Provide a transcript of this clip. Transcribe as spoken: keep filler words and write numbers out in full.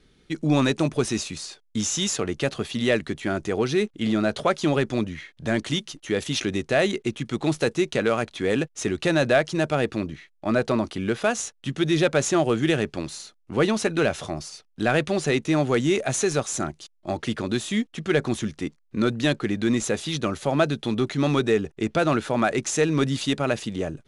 Où en est ton processus? Ici, sur les quatre filiales que tu as interrogées, il y en a trois qui ont répondu. D'un clic, tu affiches le détail et tu peux constater qu'à l'heure actuelle, c'est le Canada qui n'a pas répondu. En attendant qu'il le fasse, tu peux déjà passer en revue les réponses. Voyons celle de la France. La réponse a été envoyée à seize heures cinq. En cliquant dessus, tu peux la consulter. Note bien que les données s'affichent dans le format de ton document modèle et pas dans le format Excel modifié par la filiale.